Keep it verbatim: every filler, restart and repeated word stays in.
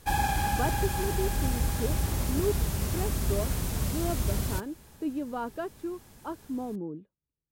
بدقسمتی سۭتۍ چھُ لوٗکھ پرٛٮ۪تھ دۄہ غٲب گژھان تہٕ یہِ واقعہٕ چھُ اکھ معموٗل۔